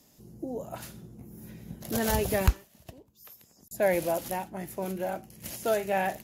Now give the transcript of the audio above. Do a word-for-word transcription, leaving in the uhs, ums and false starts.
Ooh. And then I got, oops, sorry about that, my phone dropped. So I got